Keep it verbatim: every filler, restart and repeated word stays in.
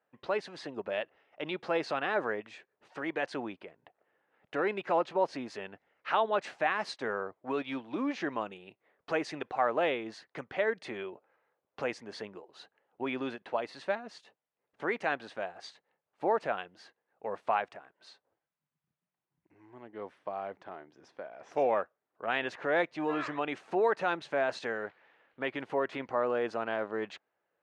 in place of a single bet, and you place on average three bets a weekend. During the college football season, how much faster will you lose your money placing the parlays compared to placing the singles? Will you lose it twice as fast, three times as fast, four times, or five times? I'm going to go five times as fast. Four. Ryan is correct. You will lose your money four times faster, making fourteen parlays on average.